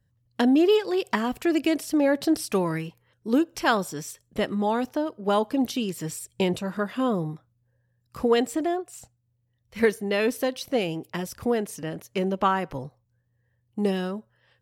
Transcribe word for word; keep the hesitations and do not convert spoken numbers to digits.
Immediately after the Good Samaritan story, Luke tells us that Martha welcomed Jesus into her home. Coincidence? There's no such thing as coincidence in the Bible. No,